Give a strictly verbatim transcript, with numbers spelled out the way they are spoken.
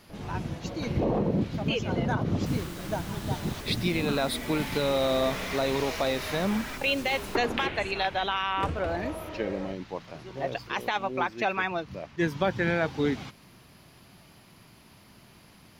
Știrile. Știrile, da. Știrile, da, da. Știrile le ascult la Europa F M. Prindeți dezbaterile de la prânz. Cele mai importante. Deci, astea vă plac cel mai mult. Da. Dezbaterile la politică.